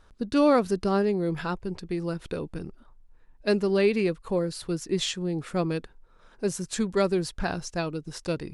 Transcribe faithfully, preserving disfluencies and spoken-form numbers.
The door of the dining room happened to be left open, and the lady, of course, was issuing from it as the two brothers passed out of the study.